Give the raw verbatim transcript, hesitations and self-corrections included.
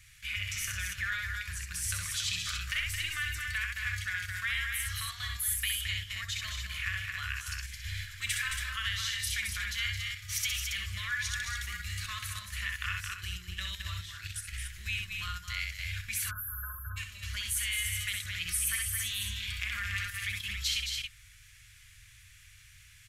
headed to Southern Europe because it was so much cheaper. The next few months we backpacked around France, Holland, Spain, and Portugal and had a blast. We traveled on a shoestring budget, stayed in large dorms and youth hostels, had absolutely no luxuries. We loved it. We saw beautiful places, spent our days sightseeing, and our nights drinking cheap